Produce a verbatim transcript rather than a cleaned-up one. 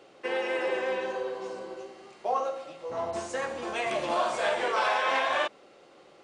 All the people all send me away.